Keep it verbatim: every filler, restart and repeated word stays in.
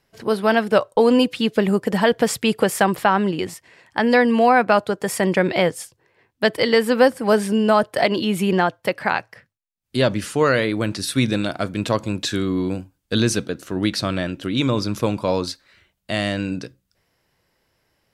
was one of the only people who could help us speak with some families and learn more about what the syndrome is. But Elizabeth was not an easy nut to crack. Yeah, before I went to Sweden, I've been talking to Elizabeth for weeks on end through emails and phone calls. And